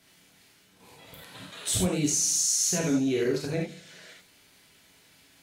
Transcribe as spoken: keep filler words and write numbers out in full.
twenty-seven years, I think.